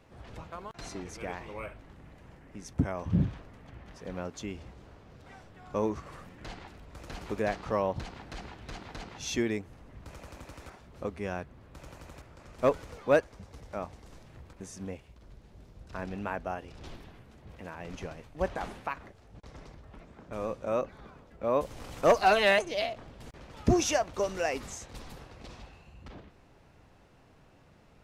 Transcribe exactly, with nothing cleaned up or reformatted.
Come on. See this guy. He's Pearl. It's M L G. Oh, look at that crawl. Shooting. Oh god. Oh, what? Oh, this is me. I'm in my body, and I enjoy it. What the fuck? Oh, oh, oh, oh, oh, yeah, yeah. Push up, comrades.